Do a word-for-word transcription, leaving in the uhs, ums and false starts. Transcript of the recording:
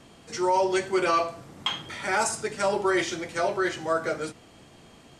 Draw liquid up past the calibration, the calibration mark on this